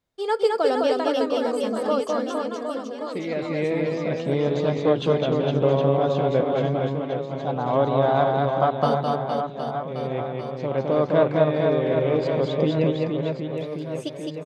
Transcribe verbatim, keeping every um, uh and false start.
Y no que en Colombia también tiene el ciento ocho, ¿no? Sí, así es. Aquí el ciento ocho también lo hace de zanahoria, papa, eh, sobre todo carne de res, costillas. Sí, sí.